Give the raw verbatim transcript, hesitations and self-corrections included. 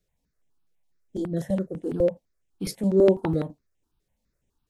y no se recuperó. Estuvo como